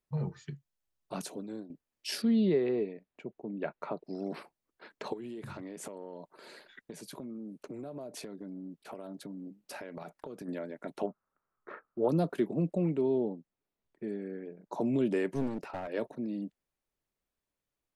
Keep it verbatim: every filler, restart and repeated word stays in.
혹시? 아, 저는 추위에 조금 약하고 더위에 강해서 그래서 조금 동남아 지역은 저랑 좀 잘 맞거든요. 약간 더 워낙 그리고 홍콩도 그 건물 내부는 다 에어컨이